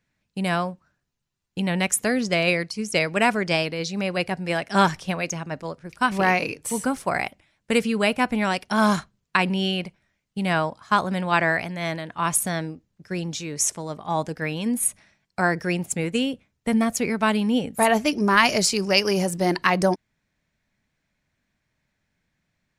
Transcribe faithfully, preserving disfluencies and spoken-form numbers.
you know, you know, next Thursday or Tuesday or whatever day it is, you may wake up and be like, oh, I can't wait to have my bulletproof coffee. Right. Well, go for it. But if you wake up and you're like, oh, I need, you know, hot lemon water and then an awesome green juice full of all the greens or a green smoothie, then that's what your body needs. Right. I think my issue lately has been I don't